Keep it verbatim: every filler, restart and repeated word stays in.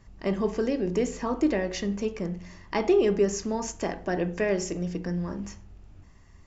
And hopefully with this healthy direction taken, I think it will be a small step but a very significant one.